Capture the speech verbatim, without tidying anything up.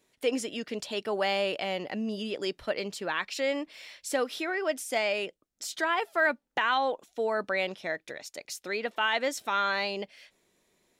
things that you can take away and immediately put into action. So here we would say strive for about four brand characteristics. Three to five is fine.